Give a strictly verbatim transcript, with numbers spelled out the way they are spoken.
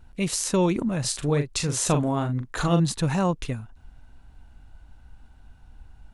If so, you must wait till someone comes to help you.